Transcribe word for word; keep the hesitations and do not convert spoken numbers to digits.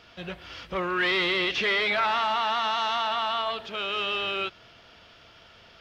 Reaching out to